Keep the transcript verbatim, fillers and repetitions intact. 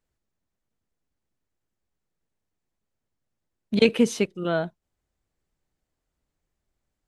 Yakışıklı.